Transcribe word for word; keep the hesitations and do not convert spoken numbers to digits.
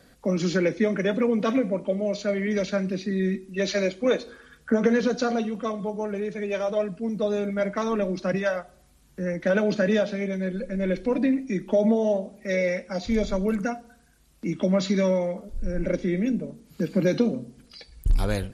con su selección. Quería preguntarle por cómo se ha vivido ese antes y, y ese después. Creo que en esa charla Yuka un poco le dice que llegado al punto del mercado le gustaría eh, que a él le gustaría seguir en el, en el Sporting, y cómo eh, ha sido esa vuelta y cómo ha sido el recibimiento después de todo. A ver,